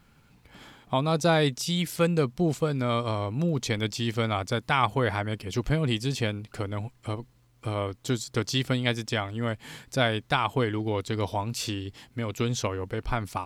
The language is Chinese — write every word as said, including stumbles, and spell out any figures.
好，那在积分的部分呢，呃，目前的积分啊，在大会还没给出 penalty 之前，可能呃呃就是的积分应该是这样，因为在大会如果这个黄旗没有遵守，有被判罚